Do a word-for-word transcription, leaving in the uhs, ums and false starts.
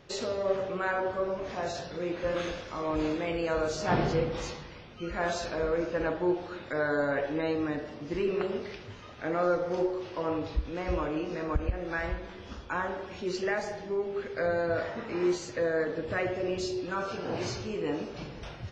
Professor Malcolm has written on many other subjects. He has uh, written a book uh, named Dreaming, another book on memory, memory and mind, and his last book uh, is, uh, the title is Nothing is Hidden,